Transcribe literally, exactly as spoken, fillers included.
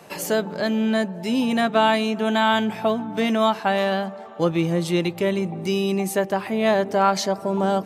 احسب أن الدين بعيد عن حب وحياة، وبهجرك للدين ستحيا تعشق ما